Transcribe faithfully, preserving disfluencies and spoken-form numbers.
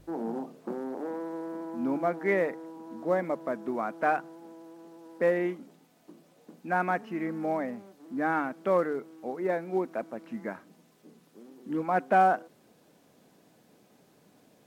Numage goema paduata pei namachirimoe nya toru o ia nguta pachiga. Nyumata